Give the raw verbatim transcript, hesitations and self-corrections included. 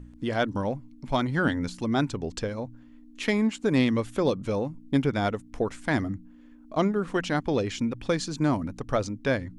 The admiral, upon hearing this lamentable tale, changed the name of Philippeville into that of Port Famine, under which appellation the place is known at the present day.